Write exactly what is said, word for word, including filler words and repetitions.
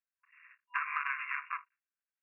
tan maravilloso